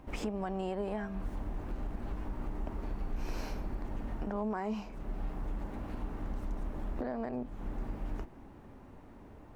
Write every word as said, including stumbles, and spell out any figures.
พิมพ์วันนี้หรือยังรู้ไหมเรื่องนั้น